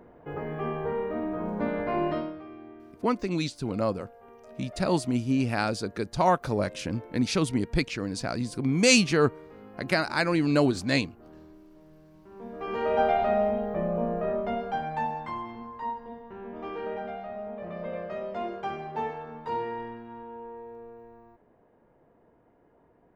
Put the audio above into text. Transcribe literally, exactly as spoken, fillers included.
One thing leads to another. He tells me he has a guitar collection, and he shows me a picture in his house. He's a major, I can't, I don't even know his name.